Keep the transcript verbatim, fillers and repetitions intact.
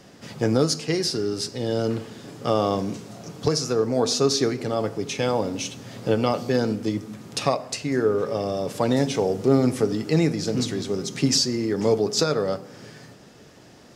In those cases, in um, places that are more socioeconomically challenged and have not been the top tier uh, financial boon for the, any of these industries, whether it's P C or mobile, et cetera,